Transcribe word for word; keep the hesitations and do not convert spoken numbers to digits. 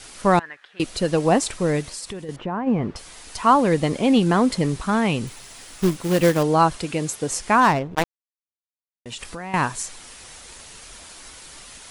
For on a cape to the westward stood a giant, taller than any mountain pine, who glittered aloft against the sky like polished brass.